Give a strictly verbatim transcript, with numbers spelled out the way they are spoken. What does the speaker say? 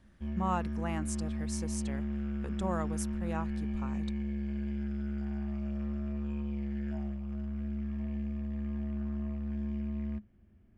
Maud glanced at her sister, but Dora was preoccupied.